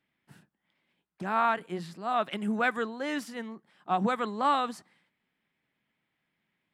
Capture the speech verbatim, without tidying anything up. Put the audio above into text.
God is love, and whoever lives in, uh, whoever loves